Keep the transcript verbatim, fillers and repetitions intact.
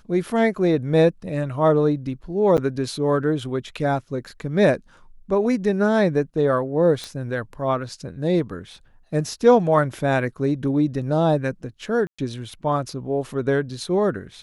We frankly admit and heartily deplore the disorders which Catholics commit, but we deny that they are worse than their Protestant neighbors. And still more emphatically do we deny that the Church is responsible for their disorders.